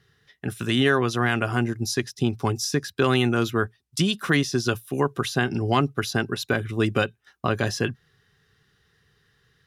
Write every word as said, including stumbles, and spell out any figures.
and for the year was around one hundred sixteen point six billion dollars. Those were decreases of four percent and one percent respectively, but like I said,